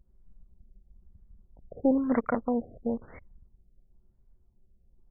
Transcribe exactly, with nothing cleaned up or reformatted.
фильм роковой случай.